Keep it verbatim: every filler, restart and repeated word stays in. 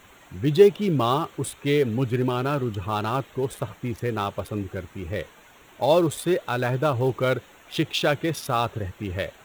विजय की माँ उसके मुजरिमाना रुझानात को सख्ती से नापसंद करती है और उससे अलहदा होकर शिक्षा के साथ रहती है।